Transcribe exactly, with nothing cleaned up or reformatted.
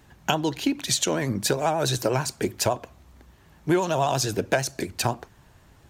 and will keep destroying till ours is the last big top. We all know ours is the best big top.